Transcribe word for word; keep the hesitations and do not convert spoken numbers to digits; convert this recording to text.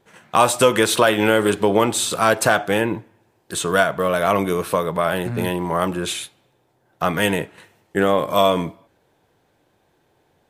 I'll still get slightly nervous, but once I tap in, it's a wrap, bro. Like, I don't give a fuck about anything mm-hmm. anymore. I'm just, I'm in it. You know, um,